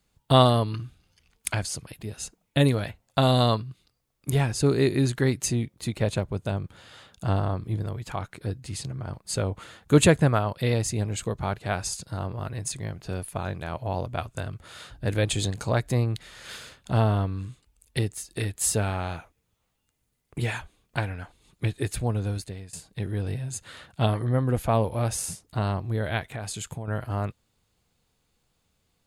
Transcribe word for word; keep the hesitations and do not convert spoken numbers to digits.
Um, I have some ideas. Anyway, um, yeah, so it is great to to catch up with them, um, even though we talk a decent amount. So go check them out, A I C underscore podcast um, on Instagram to find out all about them. Adventures in Collecting. Um, it's, it's uh, yeah, I don't know. It, it's one of those days. It really is. Um, remember to follow us. Um, we are at Caster's Corner on